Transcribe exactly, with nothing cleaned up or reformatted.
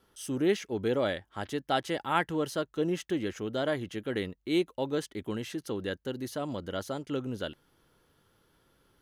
सुरेश ओबेरॉय हाचें ताचे आठ वर्सां कनिश्ट यशोदारा हिचेकडेन एक ऑगस्ट एकुणीसशें चौद्यात्तर दिसा मद्रासांत लग्न जालें.